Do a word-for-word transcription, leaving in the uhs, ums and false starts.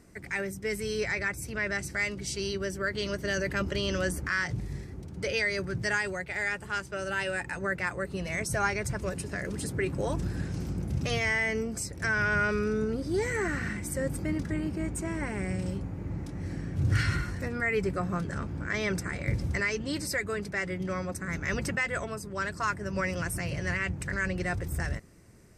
I was busy. I got to see my best friend because she was working with another company and was at the area that I work at, or at the hospital that I work at, working there. So I got to have lunch with her, which is pretty cool. And um, yeah, so it's been a pretty good day. I'm ready to go home though. I am tired, and I need to start going to bed at a normal time. I went to bed at almost one o'clock in the morning last night, and then I had to turn around and get up at seven.